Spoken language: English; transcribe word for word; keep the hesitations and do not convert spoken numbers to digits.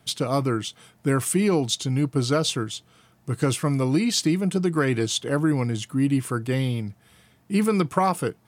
to others, their fields to new possessors, because from the least even to the greatest, everyone is greedy for gain. Even the prophet,